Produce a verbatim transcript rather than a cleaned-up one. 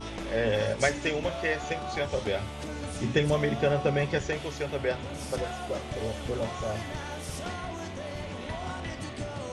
É, mas tem uma que é cem por cento aberta. E tem uma americana também que é cem por cento aberta para lançar.